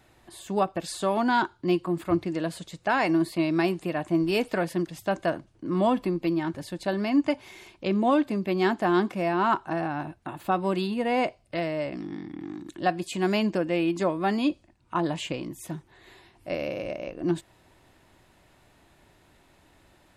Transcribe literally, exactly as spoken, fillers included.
sua persona nei confronti della società e non si è mai tirata indietro, è sempre stata molto impegnata socialmente e molto impegnata anche a, eh, a favorire eh, l'avvicinamento dei giovani alla scienza. Eh, non